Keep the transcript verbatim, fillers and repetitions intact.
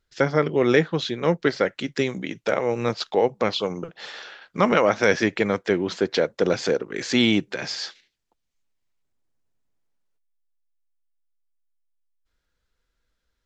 estás algo lejos, si no, pues aquí te invitaba a unas copas, hombre. No me vas a decir que no te gusta echarte las cervecitas.